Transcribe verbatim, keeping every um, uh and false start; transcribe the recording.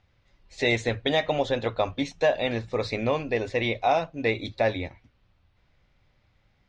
Se desempeña como centrocampista en el Frosinone de la Serie A de Italia.